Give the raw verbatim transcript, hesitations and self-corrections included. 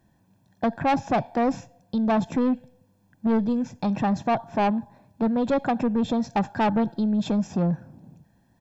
Across sectors, industry, buildings and transport form the major contributions of carbon emissions here.